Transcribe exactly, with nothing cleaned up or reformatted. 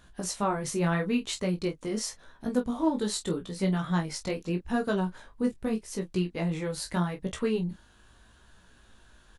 As far as the eye reached they did this, and the beholder stood as in a high stately pergola, with breaks of deep azure sky between.